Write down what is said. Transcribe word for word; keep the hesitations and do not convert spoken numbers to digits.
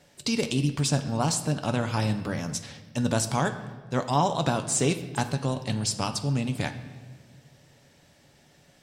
fifty to eighty percent less than other high-end brands. And the best part? They're all about safe, ethical, and responsible manufacturing.